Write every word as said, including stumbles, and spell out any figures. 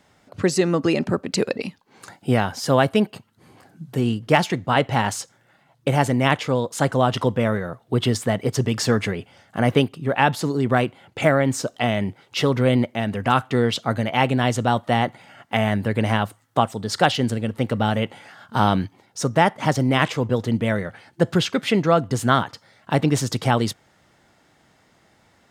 presumably in perpetuity. Yeah. So I think the gastric bypass, it has a natural psychological barrier, which is that it's a big surgery. And I think you're absolutely right. Parents and children and their doctors are going to agonize about that, and they're going to have thoughtful discussions and they're going to think about it. Um, so that has a natural built-in barrier. The prescription drug does not. I think this is to Callie's